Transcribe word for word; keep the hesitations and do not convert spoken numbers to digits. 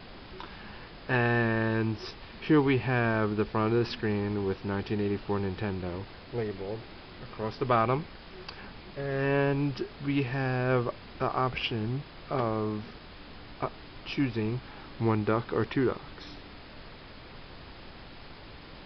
And here we have the front of the screen with nineteen eighty-four Nintendo labeled across the bottom. And we have the option of uh, choosing one duck or two ducks.